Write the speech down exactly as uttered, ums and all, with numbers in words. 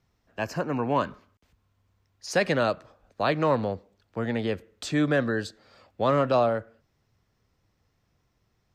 That's hunt number one. Second up, like normal, we're going to give two members one hundred dollars